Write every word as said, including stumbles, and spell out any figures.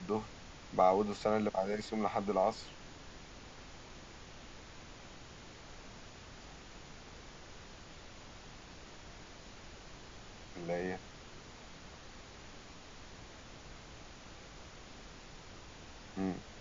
الظهر، بعوده السنة اللي بعدها يصوم لحد العصر. اللي هي مم.